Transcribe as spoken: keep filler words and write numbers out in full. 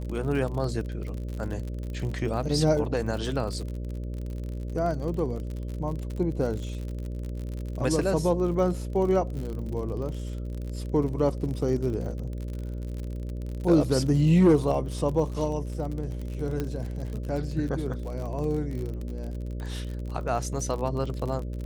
Uyanır uyanmaz yapıyorum. Hani çünkü abi Ener... sporda enerji lazım. Yani o da var. Mantıklı bir tercih. Allah, mesela sabahları ben spor yapmıyorum bu aralar. Sporu bıraktım sayılır yani. O yüzden abi, de yiyoruz abi. Sabah kahvaltı sen beni göreceksin. Tercih ediyorum. Bayağı ağır yiyorum ya. Abi aslında sabahları falan